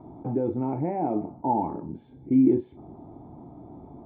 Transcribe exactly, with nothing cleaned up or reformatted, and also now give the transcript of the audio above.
does not have arms. He is